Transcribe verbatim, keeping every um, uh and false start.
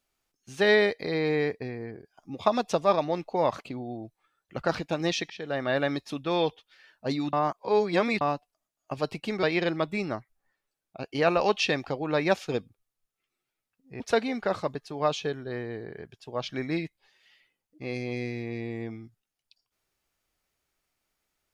זה, אה, אה, מוחמד צבר המון כוח, כי הוא לקח את הנשק שלהם, היה להם מצודות, היהודה, או ימי, הוותיקים בעיר אל-מדינה, היה לה עוד שם, קראו לה ית'רב, מוצגים ככה בצורה של, אה, בצורה שלילית, אה,